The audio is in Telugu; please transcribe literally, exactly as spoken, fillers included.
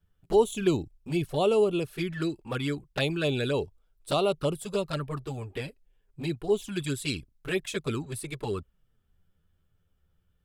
పోస్టులు మీ ఫాలోవర్ల ఫీడ్లు మరియు టైమ్లైన్లలో చాలా తరచుగా కనపడుతూ ఉంటే, మీ పోస్టులు చూసి ప్రేక్షకులు విసిగిపోవచ్చు.